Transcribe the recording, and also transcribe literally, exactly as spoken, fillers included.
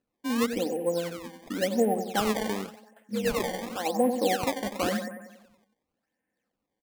như kiểu giấy hồ tay như là có một số các cái